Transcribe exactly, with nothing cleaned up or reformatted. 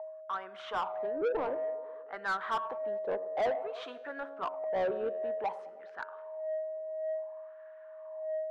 I am sharpening the knife, and I'll have the feet of every sheep in the flock, or you'd be blessing yourself.